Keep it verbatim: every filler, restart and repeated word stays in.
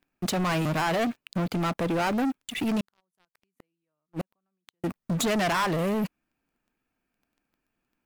ce mai rare în ultima perioadă și din cauza crizei economice generale